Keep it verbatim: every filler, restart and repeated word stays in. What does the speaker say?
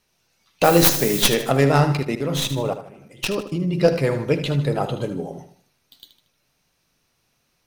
Tale specie aveva anche dei grossi molari e ciò indica che è un vecchio antenato dell'uomo.